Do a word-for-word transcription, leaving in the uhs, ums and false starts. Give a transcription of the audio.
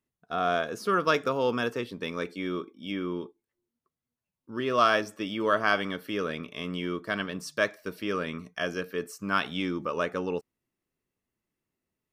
uh, it's sort of like the whole meditation thing. Like you, you realize that you are having a feeling and you kind of inspect the feeling as if it's not you, but like a little